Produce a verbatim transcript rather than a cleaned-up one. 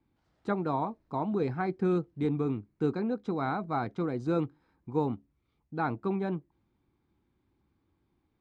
Trong đó có mười hai thư điền mừng từ các nước châu Á và châu Đại Dương gồm Đảng Công nhân